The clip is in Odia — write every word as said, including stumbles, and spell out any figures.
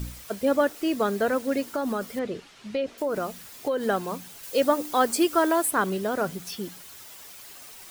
ମଧ୍ୟବର୍ତ୍ତୀ ବନ୍ଦରଗୁଡ଼ିକ ମଧ୍ୟରେ ବେପୋର, କୋଲ୍ଲମ ଏବଂ ଅଝିକଲ ସାମିଲ ରହିଛି।